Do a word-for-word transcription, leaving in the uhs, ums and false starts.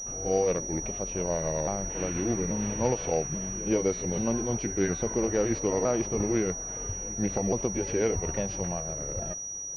o era quello che faceva anche la Juve, non, non lo so, io adesso non, non ci penso, quello che ha visto, l'ha visto lui e mi fa molto piacere perché insomma